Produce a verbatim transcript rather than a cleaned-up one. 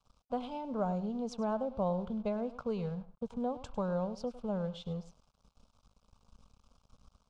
The handwriting is rather bold and very clear, with no twirls or flourishes.